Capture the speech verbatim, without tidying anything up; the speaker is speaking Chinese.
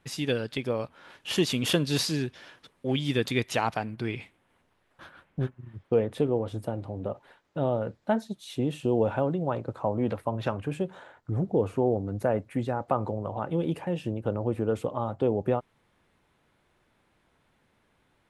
系的这个事情，甚至是无意的这个加班，对。嗯，对，这个我是赞同的。呃，但是其实我还有另外一个考虑的方向，就是如果说我们在居家办公的话，因为一开始你可能会觉得说啊，对，我不要